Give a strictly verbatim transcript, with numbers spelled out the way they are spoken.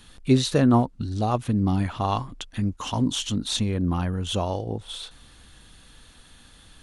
Is there not love in my heart and constancy in my resolves?